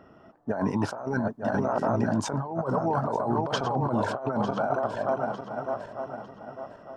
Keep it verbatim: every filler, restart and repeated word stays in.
يعني ان فعلا يعني يعني الانسان هو هو او البشر هم اللي فعلا